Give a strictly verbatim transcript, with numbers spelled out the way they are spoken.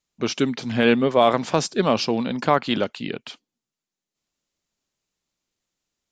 bestimmten Helme waren fast immer schon in Khaki lackiert.